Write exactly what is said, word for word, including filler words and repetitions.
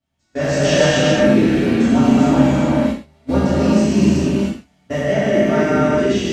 Best chef of the year twenty twenty. What's easy? That everybody audition.